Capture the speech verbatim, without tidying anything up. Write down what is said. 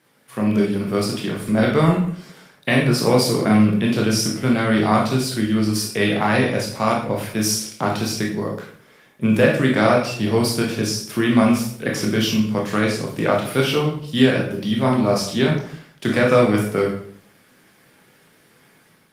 from the University of Melbourne, and is also an interdisciplinary artist who uses A I as part of his artistic work. In that regard, he hosted his three-month exhibition Portraits of the Artificial here at the Divan last year, together with the